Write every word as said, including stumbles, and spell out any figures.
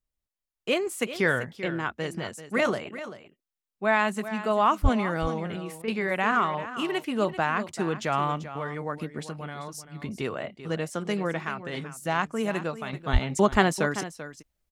insecure, insecure in that business, in that business. Really. really. Whereas if Whereas you go if off you go on your own, own and you figure it out, it out, even if you go, back, you go to, a job to a job where you're working where you're for someone working else, someone you can do it. But if something were to happen, exactly how to go find clients, what kind of services